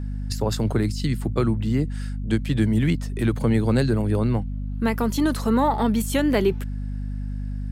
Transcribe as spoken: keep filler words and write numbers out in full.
Restauration collective, il ne faut pas l'oublier, depuis deux mille huit et le premier Grenelle de l'environnement. Ma cantine autrement ambitionne d'aller plus